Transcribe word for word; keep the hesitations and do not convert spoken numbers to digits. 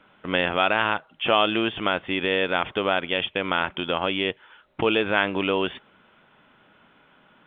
محور چالوس مسیر رفت و برگشت محدوده های پل زنگولوس